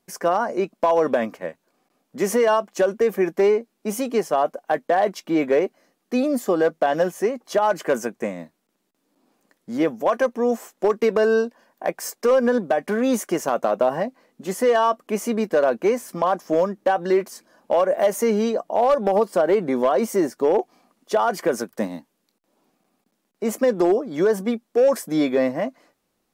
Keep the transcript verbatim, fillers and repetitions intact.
इसका एक power bank है जिसे आप चलते फिरते इसी के साथ अटैच किए गए तीन सोलर पैनल से चार्ज कर सकते हैं। ये वाटरप्रूफ पोर्टेबल एक्सटर्नल बैटरीज के साथ आता है जिसे आप किसी भी तरह के स्मार्टफोन, टैबलेट्स और ऐसे ही और बहुत सारे डिवाइसेस को चार्ज कर सकते हैं। इसमें दो यूएसबी पोर्ट्स दिए गए हैं